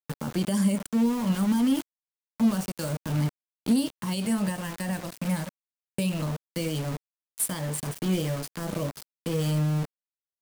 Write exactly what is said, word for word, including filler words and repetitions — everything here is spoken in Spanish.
papitas de tubo, unos maní, un vasito de fernet. Y ahí tengo que arrancar a cocinar. Tengo, te digo, salsa, fideos, arroz, eh,